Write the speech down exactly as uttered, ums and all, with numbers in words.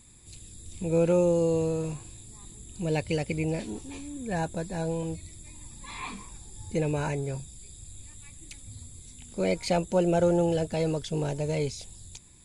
Siguro malaki-laki din na dapat ang tinamaan nyo. Kung example, marunong lang kayo magsumada guys,